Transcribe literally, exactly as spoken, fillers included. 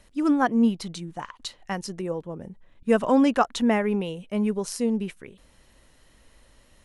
"You will not need to do that," answered the old woman. "You have only got to marry me, and you will soon be free."